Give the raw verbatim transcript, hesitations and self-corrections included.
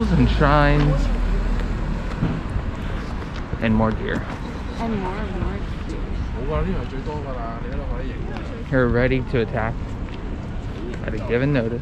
and shrines and more gear. And more and more gear. You're ready to attack at a given notice.